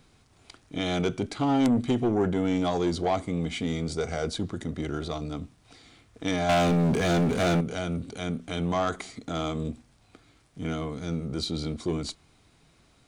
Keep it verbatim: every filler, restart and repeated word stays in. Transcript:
And at the time, people were doing all these walking machines that had supercomputers on them. And, and, and, and, and, and Mark, um, you know, and this was influenced